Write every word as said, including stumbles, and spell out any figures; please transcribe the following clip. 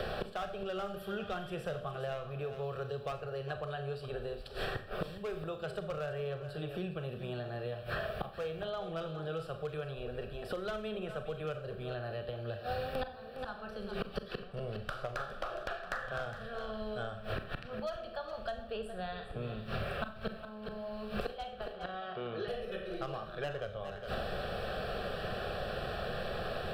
ஸ்டார்டிங்லலாம் வந்து ஃபுல் கான்சியஸாக இருப்பாங்க இல்லையா, வீடியோ போடுறது பார்க்குறது என்ன பண்ணலான்னு யோசிக்கிறது, ரொம்ப இவ்வளோ கஷ்டப்படுறாரு அப்படின்னு சொல்லி ஃபீல் பண்ணியிருப்பீங்களா நிறையா? அப்போ என்னெல்லாம் உங்களால் முடிஞ்சளவு சப்போர்ட்டிவாக நீங்கள் இருந்திருக்கீங்க? சொல்லாமே நீங்கள் சப்போர்ட்டிவாக இருந்திருப்பீங்களா நிறையா டைமில்? சாப்பாடு செஞ்சு கொடுத்துருக்கேன், போர் அடிக்காம உட்காந்து பேசுவேன். விளையாட்டு கட்டுவேன். ஆமாம், விளையாட்டு கட்டுவாங்க.